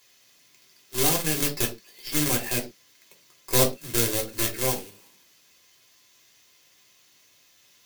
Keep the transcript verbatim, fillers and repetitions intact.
Love admitted he might have got the date wrong.